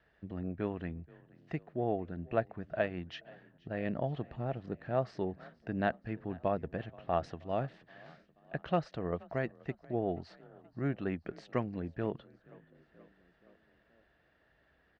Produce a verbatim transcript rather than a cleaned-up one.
crumbling building, thick-walled and black with age, lay an older part of the castle than that peopled by the better class of life, a cluster of great thick walls, rudely but strongly built.